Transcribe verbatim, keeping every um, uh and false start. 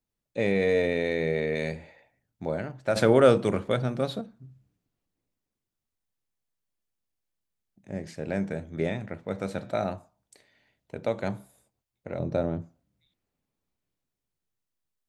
Eh, bueno, ¿estás seguro de tu respuesta entonces? Excelente, bien, respuesta acertada. Te toca preguntarme.